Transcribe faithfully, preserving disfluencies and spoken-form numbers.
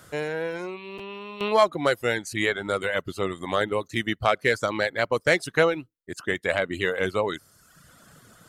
And welcome, my friends, to yet another episode of the Mind Dog T V podcast. I'm Matt Nappo. Thanks for coming. It's great to have you here, as always.